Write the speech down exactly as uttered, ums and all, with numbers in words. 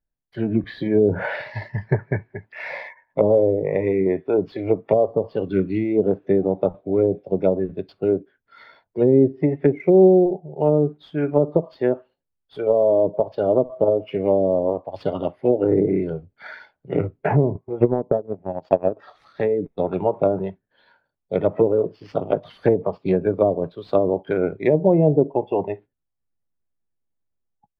Plus luxueux. Ouais, et toi, tu veux pas sortir du lit, rester dans ta couette, regarder des trucs. Mais s'il fait chaud, heu, tu vas sortir. Tu vas partir à la plage, tu vas partir à la forêt, heu, heu, les montagnes, bon, ça va être frais dans les montagnes. Heu, la forêt aussi, ça va être frais parce qu'il y a des arbres et tout ça, donc heu, il y a moyen de contourner.